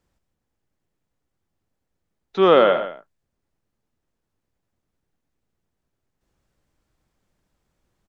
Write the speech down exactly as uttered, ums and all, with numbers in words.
对，